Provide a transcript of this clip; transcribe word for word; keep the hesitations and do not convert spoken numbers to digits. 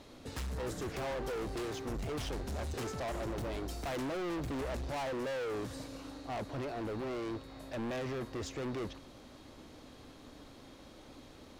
is to calibrate the instrumentation that's installed on the wing. By knowing the applied loads uh, putting on the wing and measure the string gauge